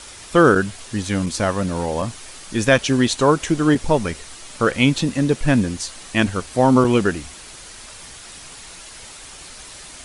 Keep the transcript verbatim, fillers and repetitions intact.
Third, resumed Savonarola, is that you restore to the Republic her ancient independence and her former liberty.